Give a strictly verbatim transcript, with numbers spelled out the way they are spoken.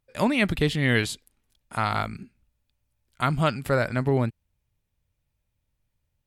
The only implication here is um, I'm hunting for that number one